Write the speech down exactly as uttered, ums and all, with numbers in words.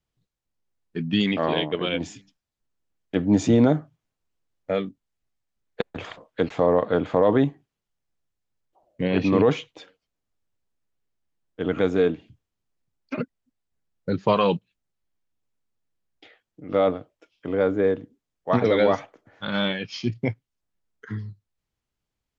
اديني في اه ابن اجابات. سي... ابن سينا. حلو. الفر... الفارابي. ابن ماشي. رشد. الغزالي. الفارابي. غلط، الغزالي. واحدة الغاز. بواحدة. ماشي.